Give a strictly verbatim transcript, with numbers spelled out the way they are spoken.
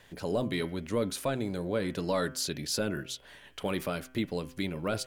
in Colombia, with drugs finding their way to large city centers. twenty-five people have been arrested